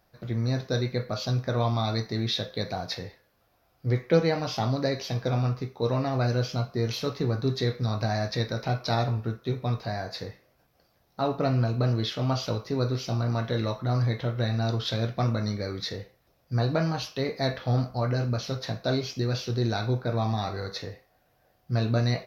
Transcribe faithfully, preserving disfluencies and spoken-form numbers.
Premier તરીકે પસંદ કરવામાં આવે તેવી શક્યતા છે. વિક્ટોરિયામાં સામુદાયિક સંક્રમણથી કોરોના વાયરસના તેરસોથી વધુ ચેપ નોંધાયા છે તથા ચાર મૃત્યુ પણ થયા છે. આ ઉપરાંત મેલબર્ન વિશ્વમાં સૌથી વધુ સમય માટે લોકડાઉન હેઠળ રહેનારું શહેર પણ બની ગયું છે. મેલબર્નમાં સ્ટે એટ હોમ ઓર્ડર બસો છેતાલીસ દિવસ સુધી લાગુ કરવામાં આવ્યો છે. મેલબર્ને